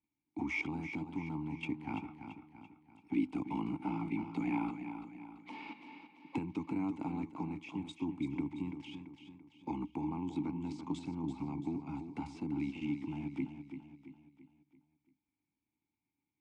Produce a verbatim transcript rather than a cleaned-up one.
Už léta tu na mne čeká. Ví to on a vím to já. Tentokrát ale konečně vstoupím dovnitř. On pomalu zvedne skosenou hlavu a ta se blíží k mé vidě.